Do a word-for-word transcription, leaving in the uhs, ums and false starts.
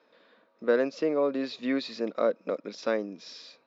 Balancing all these views is an art, not a science.